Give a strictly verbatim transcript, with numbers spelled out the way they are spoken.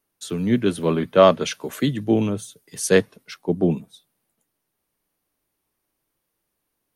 Sun gnüdas valütadas sco fich bunas e set sco bunas.